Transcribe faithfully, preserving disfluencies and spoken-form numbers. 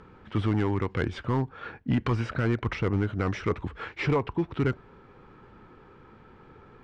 tu z Unią Europejską i pozyskanie potrzebnych nam środków. Środków, które